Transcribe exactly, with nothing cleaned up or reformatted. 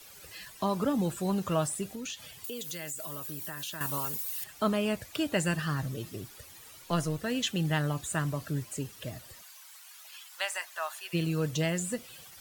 A Gramophon klasszikus és jazz alapításában, amelyet kétezer-háromig vitt. Azóta is minden lapszámba küld cikket. Vezette a Fidelio Jazz